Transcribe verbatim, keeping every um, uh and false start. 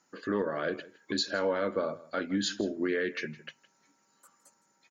Fluoride is however a useful reagent.